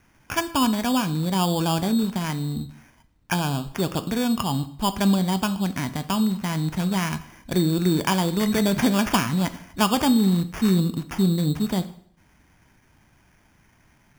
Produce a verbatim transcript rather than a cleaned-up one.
ขั้นตอนในระหว่างนี้เราเราได้มีการเอ่อเกี่ยวกับเรื่องของพอประเมินแล้วบางคนอาจจะต้องมีการใช้ยาหรือหรืออะไรร่วมด้วยในเชิงรักษาเนี่ยเราก็จะมีทีมอีกทีมหนึ่งที่จะ